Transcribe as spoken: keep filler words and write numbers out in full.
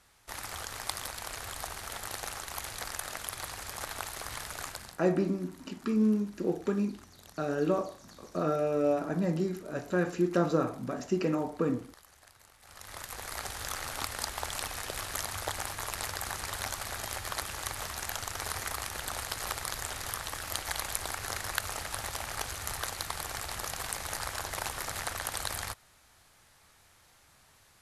I've been keeping to open it a lot. Uh, I mean, I give a try a few times lah, but still cannot open.